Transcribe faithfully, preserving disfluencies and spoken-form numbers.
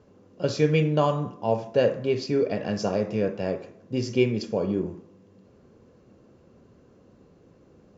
assuming none of that gives you an anxiety attack this game is for you